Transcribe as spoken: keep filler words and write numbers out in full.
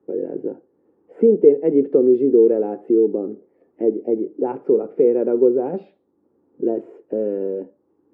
Magyarázza. Szintén egyiptomi zsidó relációban egy, egy látszólag félreragozás lesz,